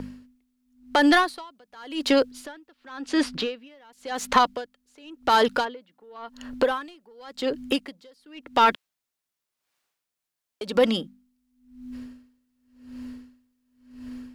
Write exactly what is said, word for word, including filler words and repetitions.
पंद्रह सौ बताली च संत फ्रांसिस जेवियर आसेआ स्थापत सेंट पाल कॉलेज गोवा पुराने गोवा च इक जसुइट पाठ बनी।